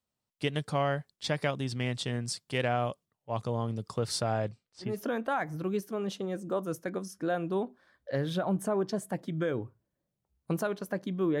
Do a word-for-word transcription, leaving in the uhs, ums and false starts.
get in a car, check out these mansions, get out, walk along the cliffside. Z jednej strony tak, z drugiej strony się nie zgodzę z tego względu, że on cały czas taki był. On cały czas taki był.